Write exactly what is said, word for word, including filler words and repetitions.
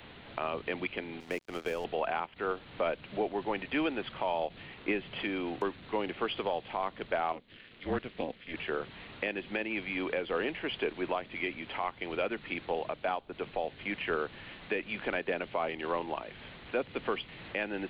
uh, and we can make them available after. But what we're going to do in this call is to, we're going to first of all talk about your default future. And as many of you as are interested, we'd like to get you talking with other people about the default future that you can identify in your own life. That's the first. And then the